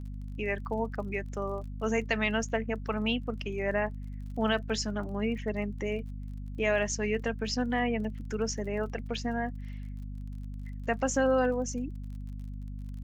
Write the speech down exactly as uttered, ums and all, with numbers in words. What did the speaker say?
y ver cómo cambió todo. O sea, y también nostalgia por mí, porque yo era una persona muy diferente y ahora soy otra persona y en el futuro seré otra persona. ¿Te ha pasado algo así?